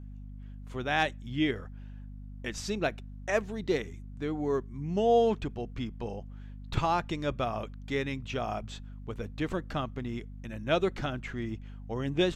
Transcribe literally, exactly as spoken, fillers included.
for that year, it seemed like every day there were multiple people talking about getting jobs with a different company in another country or in this